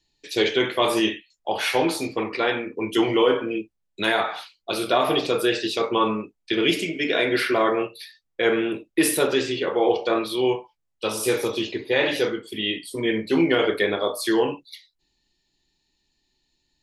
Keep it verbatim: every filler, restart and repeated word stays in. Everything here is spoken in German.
zerstört quasi auch Chancen von kleinen und jungen Leuten. Naja, also da finde ich tatsächlich, hat man den richtigen Weg eingeschlagen. Ähm, ist tatsächlich aber auch dann so, dass es jetzt natürlich gefährlicher wird für die zunehmend jüngere Generation.